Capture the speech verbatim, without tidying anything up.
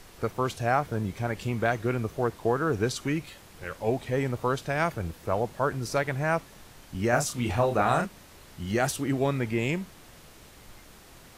the first half, and you kind of came back good in the fourth quarter. This week, they're okay in the first half and fell apart in the second half. Yes, we held on. Yes, we won the game.